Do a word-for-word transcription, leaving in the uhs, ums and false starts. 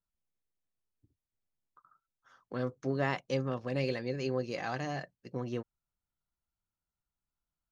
Weón, Puga es más buena que la mierda y como que ahora como que